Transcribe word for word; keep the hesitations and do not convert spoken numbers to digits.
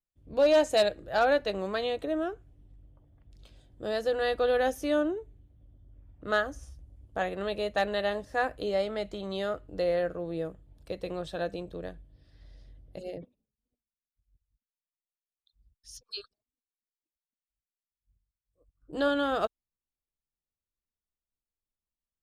Voy a hacer, ahora tengo un baño de crema. Me voy a hacer una decoloración más, para que no me quede tan naranja, y de ahí me tiño de rubio, que tengo ya la tintura. Eh, sí. No, no,